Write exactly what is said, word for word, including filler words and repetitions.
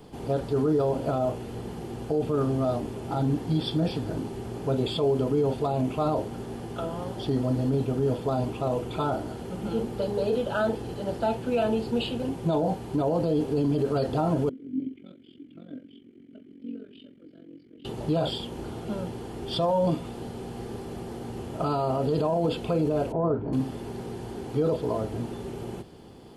at the Rio uh, over uh, on East Michigan, where they sold the Rio Flying Cloud. Oh. See, when they made the Rio Flying Cloud car. Mm-hmm. They made it on in a factory on East Michigan? No, no, they, they made it right down where they made trucks and tires. But the dealership was on East Michigan? Yes. Hmm. So, uh, they'd always play that organ, beautiful organ.